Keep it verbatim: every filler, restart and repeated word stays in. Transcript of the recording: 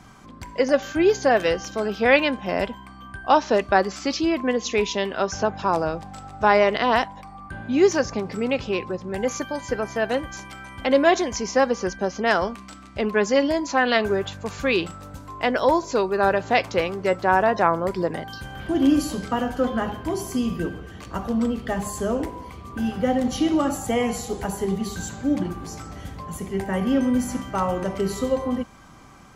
is a free service for the hearing impaired offered by the City Administration of Sao Paulo. Via an app, users can communicate with municipal civil servants and emergency services personnel in Brazilian Sign Language for free, and also without affecting their data download limit. Por isso, para tornar possível a comunicação e garantir o acesso a serviços públicos, a Secretaria Municipal da Pessoa com Deficiência